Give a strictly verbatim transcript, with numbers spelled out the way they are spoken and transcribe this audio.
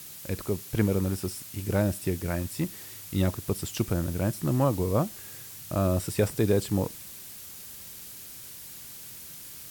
Е тук примера, нали, с игране с тия граници и някой път с чупане на граници на моя глава, а, с ясната идея, че мога